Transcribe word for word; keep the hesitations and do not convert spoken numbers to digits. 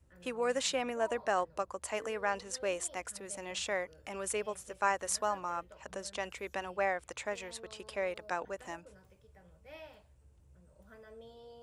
He wore the chamois leather belt buckled tightly around his waist next to his inner shirt, and was able to defy the swell mob had those gentry been aware of the treasures which he carried about with him.